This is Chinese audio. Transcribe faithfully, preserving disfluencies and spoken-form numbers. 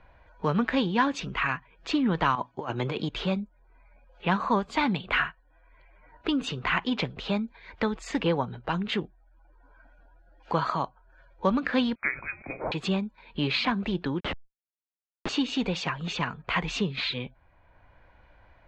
我们可以邀请他进入到我们的一天，然后赞美他，并请他一整天都赐给我们帮助。过后，我们可以之间与上帝独处，细细地想一想他的信实。